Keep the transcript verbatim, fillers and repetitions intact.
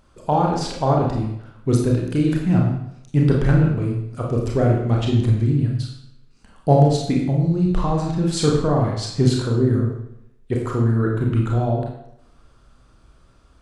Oddest oddity was that it gave him, independently of the threat of much inconvenience, almost the only positive surprise his career, if career it could be called,